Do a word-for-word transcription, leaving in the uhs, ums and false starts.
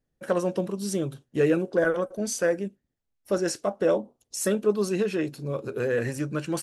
que elas não estão produzindo. E aí a nuclear ela consegue fazer esse papel sem produzir rejeito, é, resíduo na atmosfera.